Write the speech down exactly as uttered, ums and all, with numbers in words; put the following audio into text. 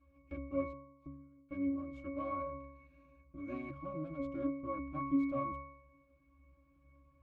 It was anyone survived. The Home Minister for Pakistan's